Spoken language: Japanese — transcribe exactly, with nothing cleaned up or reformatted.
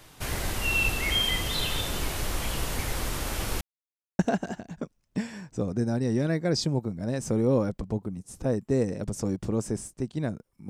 そうで、何は言わないから、しもくんがね、それをやっぱ僕に伝えて、やっぱそういうプロセス的な